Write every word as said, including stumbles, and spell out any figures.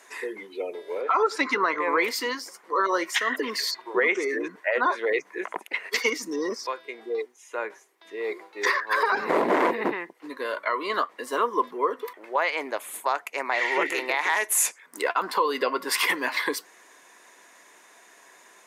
Use on what? I was thinking like yeah. racist or like something stupid. Racist? Not racist? Business. Fucking game sucks dick, dude. Nigga, are we in a... Is that a laboratory? What in the fuck am I looking at? Yeah, I'm totally done with this game after this.